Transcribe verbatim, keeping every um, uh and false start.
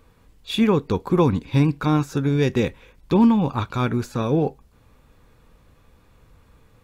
白と黒に変換する上でどの明るさを